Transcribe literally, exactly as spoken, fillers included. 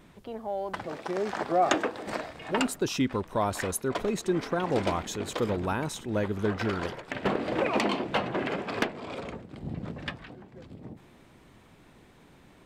Hold. Okay, drop. Once the sheep are processed, they're placed in travel boxes for the last leg of their journey.